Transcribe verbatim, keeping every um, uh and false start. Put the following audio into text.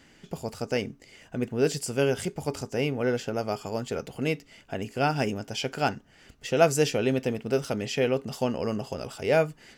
פחות חטאים. המתמודד שצובר הכי פחות חטאים עולה לשלב האחרון של התוכנית, הנקרא האם אתה שקרן. בשלב זה שואלים את המתמודד חמש שאלות נכון או לא נכון על חייו,